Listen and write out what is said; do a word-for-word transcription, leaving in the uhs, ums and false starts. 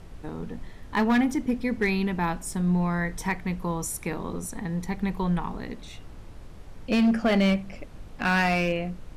I wanted to pick your brain about some more technical skills and technical knowledge. In clinic, I